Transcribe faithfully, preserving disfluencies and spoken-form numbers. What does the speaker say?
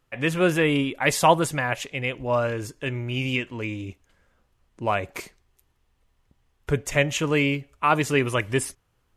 This was a... I saw this match, and it was immediately, like, potentially... Obviously, it was like this...